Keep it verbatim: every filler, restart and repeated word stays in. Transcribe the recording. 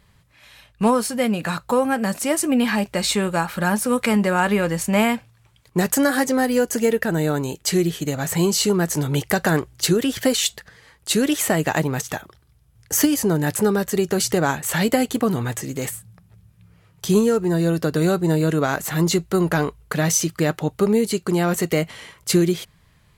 もうすでに学校が夏休みに入った州がフランス語圏ではあるようですね。夏の始まりを告げるかのように、チューリヒでは先週末のみっかかん、チューリヒフェッシュとチューリヒ祭がありました。スイスの夏の祭りとしては最大規模のお祭りです。金曜日の夜と土曜日の夜はさんじゅっぷんかん、クラシックやポップミュージックに合わせてチューリヒ